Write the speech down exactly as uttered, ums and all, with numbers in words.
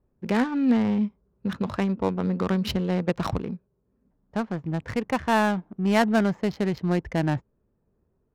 גם אנחנו חיים פה במגורים של בית החולים. טוב, אז נתחיל ככה מיד בנושא שלשמו התכנס.